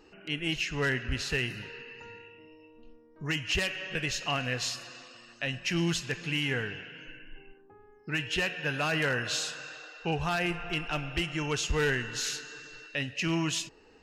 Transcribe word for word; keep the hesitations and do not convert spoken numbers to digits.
in each word we say. Reject the dishonest and choose the clear. Reject the liars who hide in ambiguous words and choose